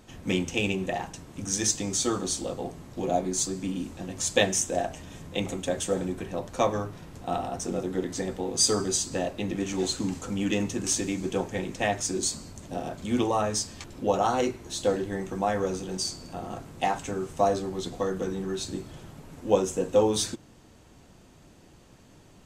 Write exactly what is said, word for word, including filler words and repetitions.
Maintaining that existing service level would obviously be an expense that income tax revenue could help cover. Uh, it's another good example of a service that individuals who commute into the city but don't pay any taxes uh, utilize. What I started hearing from my residents uh, after Pfizer was acquired by the university was that those who